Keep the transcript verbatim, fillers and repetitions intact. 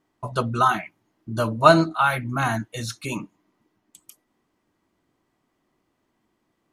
Of the blind, the one-eyed man is king.